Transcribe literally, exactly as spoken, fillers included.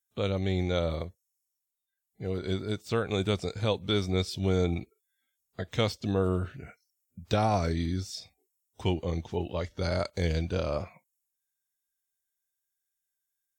but I mean, uh, you know, it, it certainly doesn't help business when a customer dies, quote unquote, like that. And, uh,